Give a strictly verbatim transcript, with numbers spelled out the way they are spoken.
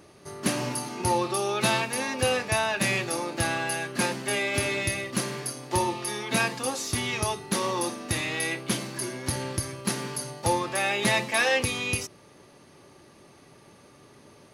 戻らぬ流れの中で僕ら年を取っていく穏やかに